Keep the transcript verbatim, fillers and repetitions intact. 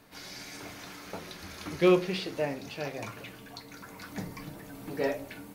Go push it down. Try again. Okay.